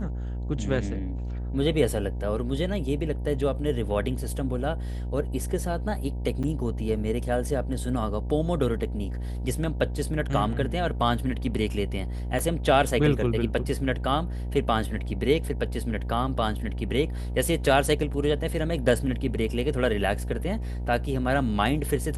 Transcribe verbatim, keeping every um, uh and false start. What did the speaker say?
ना, कुछ वैसे। हम्म, मुझे भी ऐसा लगता है। और मुझे ना ये भी लगता है जो आपने रिवॉर्डिंग सिस्टम बोला, और इसके साथ ना एक टेक्निक होती है, मेरे ख्याल से आपने सुना होगा, पोमोडोरो टेक्निक, जिसमें हम पच्चीस मिनट काम करते हैं हम्म। और पाँच मिनट की ब्रेक लेते हैं। ऐसे हम चार साइकिल बिल्कुल करते हैं कि बिल्कुल। पच्चीस मिनट काम, फिर पाँच मिनट की ब्रेक, फिर पच्चीस मिनट काम, पाँच मिनट की ब्रेक। जैसे ये चार साइकिल पूरे हो जाते हैं, फिर हम एक दस मिनट की ब्रेक लेके थोड़ा रिलैक्स करते हैं, ताकि हमारा माइंड फिर से